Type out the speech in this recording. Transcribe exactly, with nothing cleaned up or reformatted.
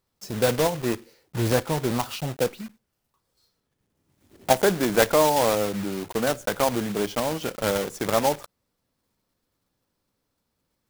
c'est d'abord des, des accords de marchand de tapis? En fait, des accords de commerce, des accords de libre-échange, euh, c'est vraiment